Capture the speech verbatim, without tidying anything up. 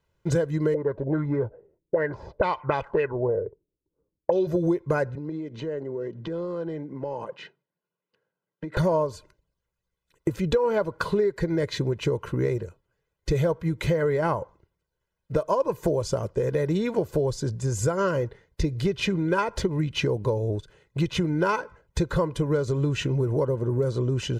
have you made at the new year and stop by February? Over with by mid-January, done in March. Because if you don't have a clear connection with your Creator to help you carry out the other force out there, that evil force is designed to get you not to reach your goals, get you not to come to resolution with whatever the resolutions